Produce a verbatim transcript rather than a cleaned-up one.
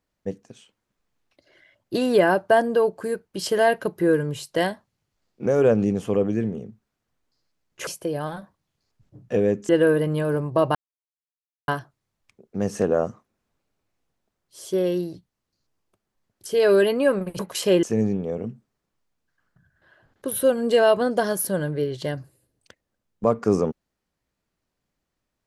Demektir. İyi ya, ben de okuyup bir şeyler kapıyorum işte. Ne öğrendiğini sorabilir miyim? Çok işte ya. Evet, Güzel öğreniyorum baba. mesela Şey şey öğreniyorum çok şey. seni dinliyorum. Bu sorunun cevabını daha sonra vereceğim. Bak kızım,